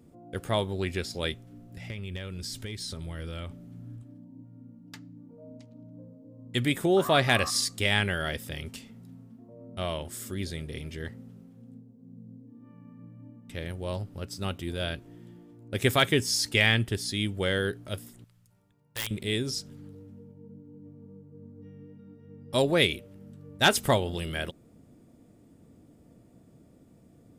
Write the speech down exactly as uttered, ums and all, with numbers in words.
They're probably just, like, hanging out in space somewhere, though. It'd be cool if I had a scanner, I think. Oh, freezing danger. Okay, well, let's not do that. Like, if I could scan to see where a th thing is... Oh, wait. That's probably metal.